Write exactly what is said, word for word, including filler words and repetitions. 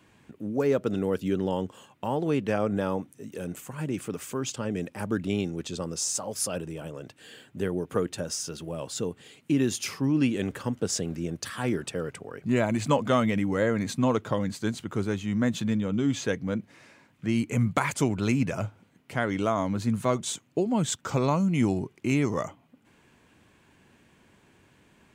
way up in the north, Yuen Long, all the way down now on Friday for the first time in Aberdeen, which is on the south side of the island. There were protests as well. So it is truly encompassing the entire territory. Yeah, and it's not going anywhere, and it's not a coincidence because, as you mentioned in your news segment, the embattled leader, Carrie Lam, has invoked almost colonial era